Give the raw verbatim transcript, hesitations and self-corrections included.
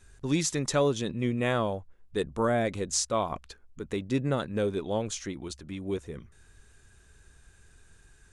The least intelligent knew now that Bragg had stopped, but they did not know that Longstreet was to be with him.